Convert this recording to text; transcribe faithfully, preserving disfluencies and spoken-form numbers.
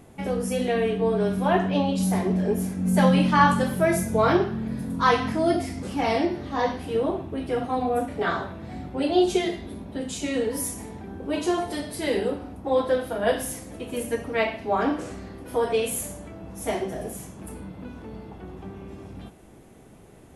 Auxiliary modal verb in each sentence. So we have the first one, I could, can help you with your homework now. We need you to choose which of the two modal verbs it is the correct one for this sentence.